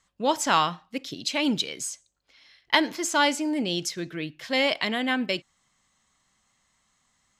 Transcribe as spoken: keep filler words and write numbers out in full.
What are the key changes? Emphasising the need to agree clear and unambiguous